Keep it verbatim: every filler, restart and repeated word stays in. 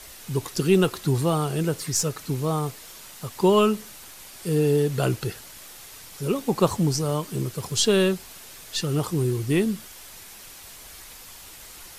דוקטרינה כתובה, אין לה תפיסה כתובה, הכל אה, בעל פה. זה לא כל כך מוזר אם אתה חושב שאנחנו יהודים,